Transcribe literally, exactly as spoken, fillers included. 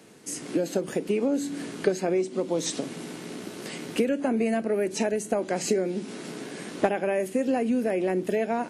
los objetivos que os habéis propuesto. Quiero también aprovechar esta ocasión para agradecer la ayuda y la entrega